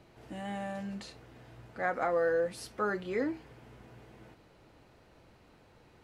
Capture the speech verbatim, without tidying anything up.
and grab our spur gear.